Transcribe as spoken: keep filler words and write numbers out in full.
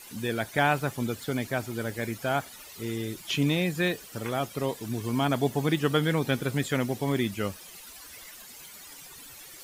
della Casa, Fondazione Casa della Carità eh, cinese, tra l'altro musulmana. Buon pomeriggio, benvenuta in trasmissione, buon pomeriggio.